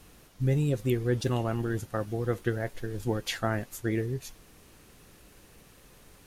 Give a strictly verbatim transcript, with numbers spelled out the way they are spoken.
Many of the original members of our board of directors were Triumph readers.